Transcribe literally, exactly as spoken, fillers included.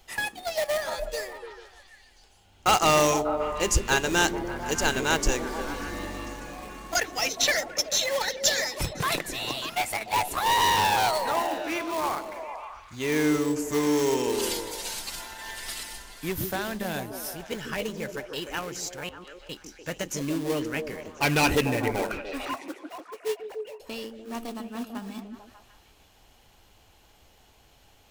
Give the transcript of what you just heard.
Uh-oh. It's animat- It's animatic. What do I chirp that you are dirt? My team is in this hole! No, B-Mark! You fool. You found us. We've been hiding here for eight hours straight. Bet that's a new world record. I'm not hidden anymore. Flee rather than run from it.